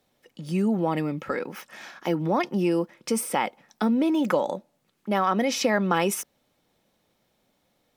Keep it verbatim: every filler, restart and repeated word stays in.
you want to improve. I want you to set a mini goal. Now, I'm going to share my